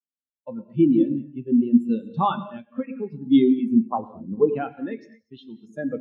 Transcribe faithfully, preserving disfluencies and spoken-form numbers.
of opinion given the uncertain time. Now, critical to the view is inflation. In the week after next, official December